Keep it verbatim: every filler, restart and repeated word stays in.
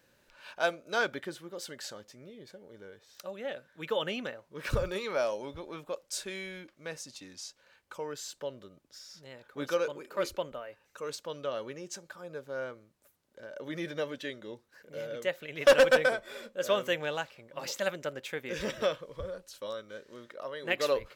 Um, no, because we've got some exciting news, haven't we, Lewis? Oh yeah, we got an email. We got an email. We've got we've got two messages, correspondence. Yeah, correspond- we've got a, we, correspondi. Correspondi. We need some kind of. Um, uh, we need another jingle. Yeah, um, we definitely need another jingle. That's one um, thing we're lacking. Oh, I still haven't done the trivia. Well, that's fine. We've, I mean, Next we've got week.